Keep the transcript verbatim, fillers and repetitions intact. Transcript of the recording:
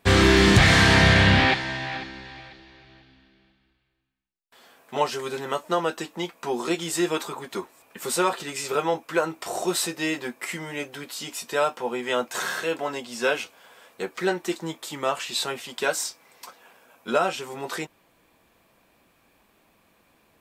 Bon, je vais vous donner maintenant ma technique pour aiguiser votre couteau. Il faut savoir qu'il existe vraiment plein de procédés, de cumulés d'outils, et cetera pour arriver à un très bon aiguisage. Il y a plein de techniques qui marchent, qui sont efficaces. Là, je vais vous montrer